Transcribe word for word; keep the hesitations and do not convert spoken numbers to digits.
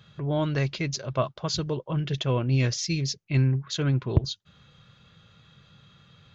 warn their kids about possible undertow near sieves in swimming pools.